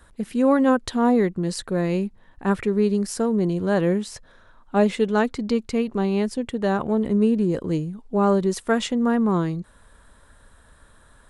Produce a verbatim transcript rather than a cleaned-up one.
If you are not tired, Miss Grey, after reading so many letters, I should like to dictate my answer to that one immediately, while it is fresh in my mind.